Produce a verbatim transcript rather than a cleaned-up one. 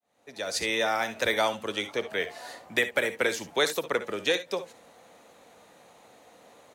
Ya se ha entregado un proyecto de, pre, de pre-presupuesto, preproyecto.